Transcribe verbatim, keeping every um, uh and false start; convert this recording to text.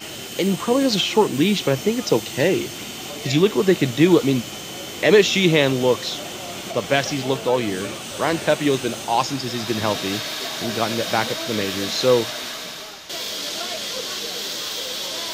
And he probably has a short leash, but I think it's okay. Because you look at what they can do. I mean, Emmett Sheehan looks the best he's looked all year. Ryan Pepio has been awesome since he's been healthy and gotten back up to the majors. So